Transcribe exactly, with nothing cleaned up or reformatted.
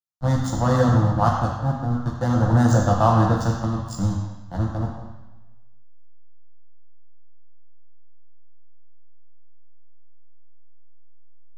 مايك صغير ومعاك لابتوب وممكن تعمل اغنيه زي بتاعت عمرو دياب سنه ثمانية وتسعين. يعني انت ممكن